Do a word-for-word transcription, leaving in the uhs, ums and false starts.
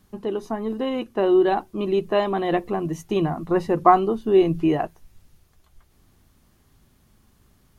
Durante los años de dictadura milita de manera clandestina, reservando su identidad.